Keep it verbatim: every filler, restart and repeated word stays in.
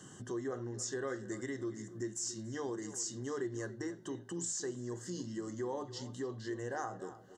Io annunzierò il decreto di, del Signore, il Signore mi ha detto tu sei mio figlio, io oggi ti ho generato.